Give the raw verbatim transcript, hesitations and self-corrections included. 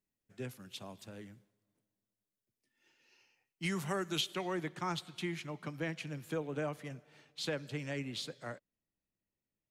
difference, I'll tell you. You've heard the story of the Constitutional Convention in Philadelphia in seventeen eighty, or